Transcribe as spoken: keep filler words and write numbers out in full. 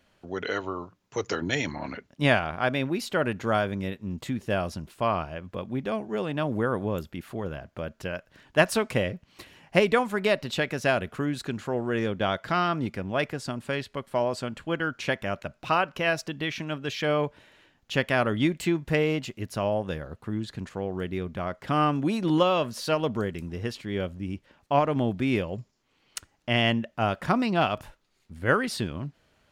would ever put their name on it. Yeah, I mean, we started driving it in two thousand five, but we don't really know where it was before that, but uh, that's okay. Hey, don't forget to check us out at cruise control radio dot com. You can like us on Facebook, follow us on Twitter, check out the podcast edition of the show, check out our YouTube page. It's all there, cruise control radio dot com. We love celebrating the history of the automobile. And uh, coming up very soon,